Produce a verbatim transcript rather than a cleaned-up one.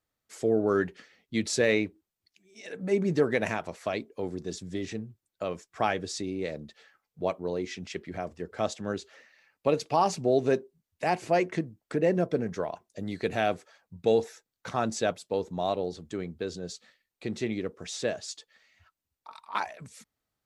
forward, you'd say maybe they're going to have a fight over this vision of privacy and what relationship you have with your customers. But it's possible that that fight could could end up in a draw, and you could have both concepts, both models of doing business continue to persist. I,